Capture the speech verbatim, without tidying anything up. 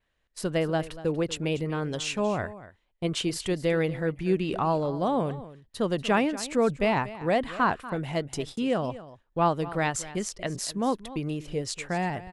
So they left the witch maiden on the shore, and she stood there in her beauty all alone, till the giant strode back red hot from head to heel, while the grass hissed and smoked beneath his tread.